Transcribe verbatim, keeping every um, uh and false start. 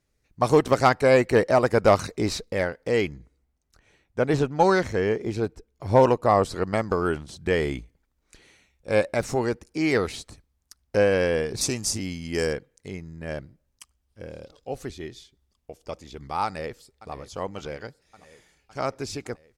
Maar goed, we gaan kijken. Elke dag is er één. Dan is het morgen is het Holocaust Remembrance Day. Uh, en voor het eerst uh, sinds hij uh, in uh, uh, office is, of dat hij zijn baan heeft, laten we het zo maar zeggen, gaat de secret-